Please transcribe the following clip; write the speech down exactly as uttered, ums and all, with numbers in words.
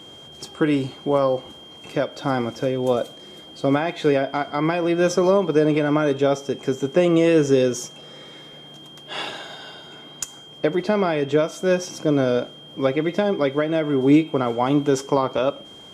It's pretty well kept time, I'll tell you what. So I'm actually, I, I might leave this alone, but then again I might adjust it, because the thing is, is every time I adjust this, it's gonna, like every time, like right now every week when I wind this clock up,